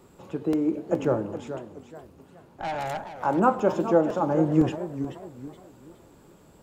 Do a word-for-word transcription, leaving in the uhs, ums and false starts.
to be a journalist. Uh, and not just a journalist on a news.